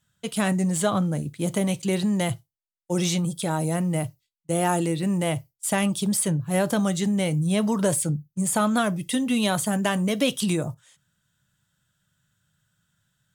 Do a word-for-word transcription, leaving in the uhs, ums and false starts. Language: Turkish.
Kendinizi anlayıp yeteneklerin ne, orijin hikayen ne, değerlerin ne, sen kimsin, hayat amacın ne, niye buradasın, insanlar, bütün dünya senden ne bekliyor?